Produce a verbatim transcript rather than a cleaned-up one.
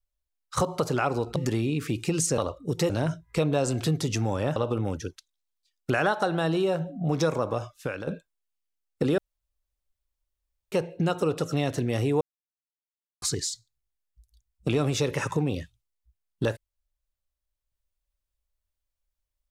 خطة العرض تدري في كل سنة وتنا كم لازم تنتج موية الطلب الموجود. العلاقة المالية مجربة فعلا. اليوم شركة نقل وتقنيات المياه هي تخصيص. اليوم هي شركة حكومية، لكن